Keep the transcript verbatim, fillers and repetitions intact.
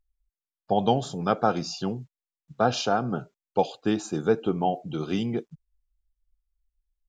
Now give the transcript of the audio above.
Pendant son apparition, Basham portait ses vêtements de ring.